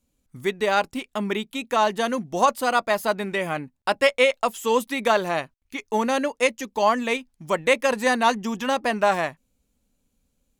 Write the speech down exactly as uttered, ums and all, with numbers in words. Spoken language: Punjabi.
ਵਿਦਿਆਰਥੀ ਅਮਰੀਕੀ ਕਾਲਜਾਂ ਨੂੰ ਬਹੁਤ ਸਾਰਾ ਪੈਸਾ ਦਿੰਦੇ ਹਨ ਅਤੇ ਇਹ ਅਫ਼ਸੋਸ ਦੀ ਗੱਲ ਹੈ ਕਿ ਉਨ੍ਹਾਂ ਨੂੰ ਇਹ ਚੁਕਾਉਣ ਲਈ ਵੱਡੇ ਕਰਜ਼ਿਆਂ ਨਾਲ ਜੂਝਣਾ ਪੈਂਦਾ ਹੈ।